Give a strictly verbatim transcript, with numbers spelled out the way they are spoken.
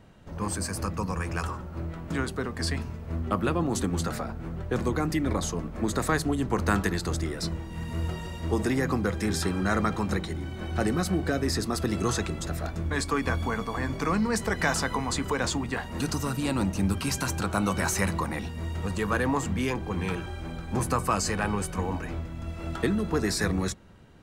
Entonces está todo arreglado. Yo espero que sí. Hablábamos de Mustafa. Erdogan tiene razón. Mustafa es muy importante en estos días. Podría convertirse en un arma contra Kerim. Además, Muqaddes es más peligrosa que Mustafa. Estoy de acuerdo. Entró en nuestra casa como si fuera suya. Yo todavía no entiendo qué estás tratando de hacer con él. Nos llevaremos bien con él. Mustafa será nuestro hombre. Él no puede ser nuestro...